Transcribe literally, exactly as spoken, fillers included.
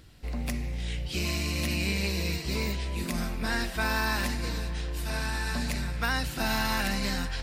Yeah, yeah, you want my fire, fire, my fire.